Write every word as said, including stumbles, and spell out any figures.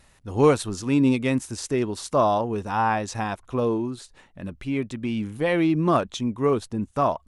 The horse was leaning against the stable stall with eyes half closed, and appeared to be very much engrossed in thought.